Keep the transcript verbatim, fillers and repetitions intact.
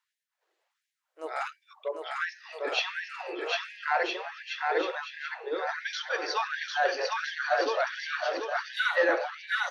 No ah, carro. No carro. Eu tinha um, eu tinha um cara, tinha um cara, tinha um cara, meu supervisor, supervisor, supervisor, ele era